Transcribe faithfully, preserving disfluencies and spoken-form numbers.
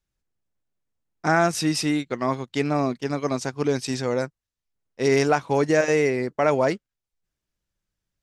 Ah, sí, sí, conozco. ¿Quién no, quién no conoce a Julio Enciso, verdad? Es la joya de Paraguay.